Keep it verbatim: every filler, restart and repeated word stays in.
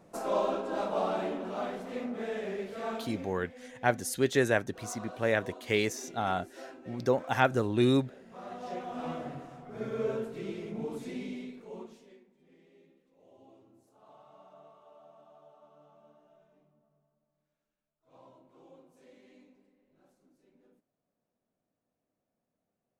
Keyboard. I have the switches, I have the P C B plate, I have the case. Uh, don't I have the lube.